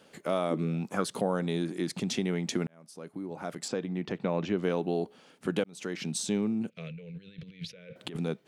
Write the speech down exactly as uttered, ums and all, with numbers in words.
um, House Corrin is, is continuing to announce, like, we will have exciting new technology available for demonstration soon. Uh, no one really believes that, given that